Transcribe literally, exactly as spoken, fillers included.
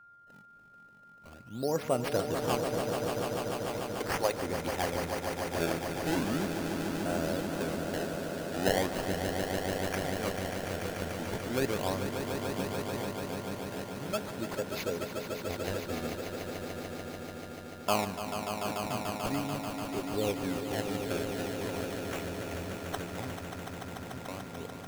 More fun stuff is coming. Looks like we're going to be having uh, later on next week's episode. Um, we will do